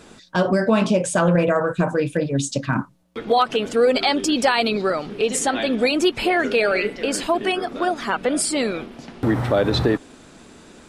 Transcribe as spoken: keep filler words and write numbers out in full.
uh, we're going to accelerate our recovery for years to come. Walking through an empty dining room, it's something Randy Perigary is hoping will happen soon. We try to stay